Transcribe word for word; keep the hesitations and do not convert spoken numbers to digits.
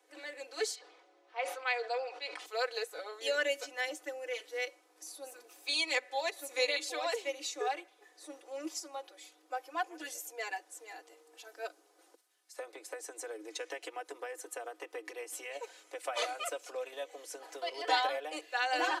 Când merg în duș, hai să mai dăm un pic florile să... Eu, regina, este un rege. Sunt fine, poți, sunt verișori. Poți, verișori. Sunt unghi, sunt mătuși. M-a chemat într-o zi să-mi arate, să-mi arate. Așa că... Stai un pic, stai să înțeleg. Deci te-a chemat în baie să-ți arate pe gresie, pe faianță, florile, cum sunt rude între ele? Da, da, da.